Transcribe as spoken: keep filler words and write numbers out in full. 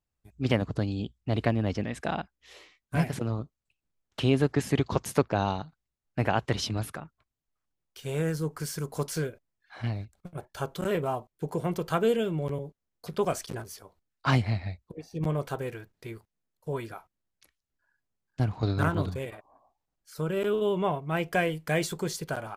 みたいなことになりかねないじゃないですか。はい。なんかその、継続するコツとか、なんかあったりしますか？継続するコツ。はい。まあ、例えば、僕本当食べるもの、ことが好きなんですよ。はいはいはい。美味しいものを食べるっていう行為が。なるほどなるなほど。ので、それをまあ毎回外食してたら、